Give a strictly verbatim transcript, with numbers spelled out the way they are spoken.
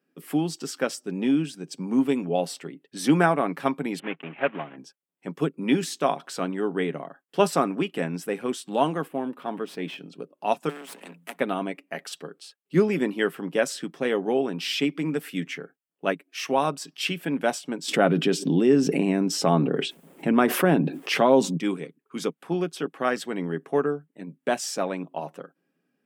The fools discuss the news that's moving Wall Street, zoom out on companies making headlines, and put new stocks on your radar. Plus, on weekends, they host longer-form conversations with authors and economic experts. You'll even hear from guests who play a role in shaping the future, like Schwab's chief investment strategist Liz Ann Sonders, and my friend Charles Duhigg, who's a Pulitzer Prize-winning reporter and best-selling author.